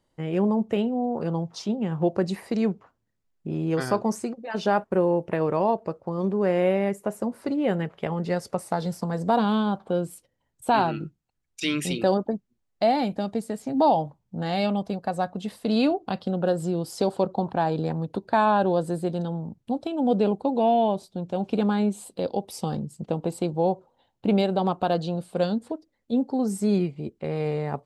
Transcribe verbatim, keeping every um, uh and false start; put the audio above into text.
É, eu não tenho, eu não tinha roupa de frio. E eu só Aham. consigo viajar para a Europa quando é estação fria, né? Porque é onde as passagens são mais baratas, Uhum. sabe? Sim, sim. Então eu, pe- é, então eu pensei assim, bom, né? Eu não tenho casaco de frio aqui no Brasil. Se eu for comprar, ele é muito caro. Às vezes ele não, não tem no modelo que eu gosto. Então eu queria mais é, opções. Então eu pensei, vou primeiro dar uma paradinha em Frankfurt. Inclusive, é,